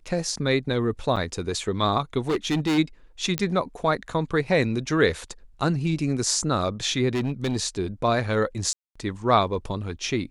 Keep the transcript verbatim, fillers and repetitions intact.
Tess made no reply to this remark, of which indeed she did not quite comprehend the drift, unheeding the snub she had administered by her instinctive rub upon her cheek.